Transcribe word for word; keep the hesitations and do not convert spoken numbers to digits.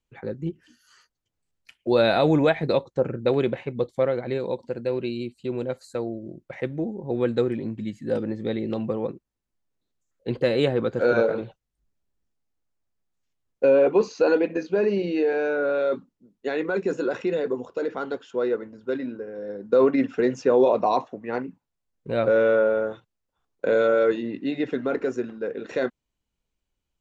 الحاجات دي. واول واحد اكتر دوري بحب اتفرج عليه واكتر دوري فيه منافسه وبحبه هو الدوري الانجليزي، ده بالنسبه لي نمبر واحد. انت ايه هيبقى ترتيبك آه، عليه؟ آه، بص انا بالنسبه لي آه، يعني المركز الاخير هيبقى مختلف عنك شويه. بالنسبه لي الدوري الفرنسي هو اضعفهم يعني. اه. آه، آه، ي- يجي في المركز ال- الخامس.